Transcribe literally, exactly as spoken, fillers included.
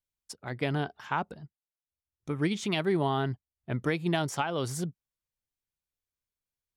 are going to happen. But reaching everyone and breaking down silos is a